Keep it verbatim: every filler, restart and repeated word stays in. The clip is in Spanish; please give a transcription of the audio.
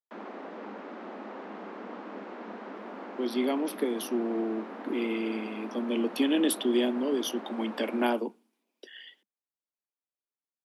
Pues digamos que de su, eh, donde lo tienen estudiando, de su como internado,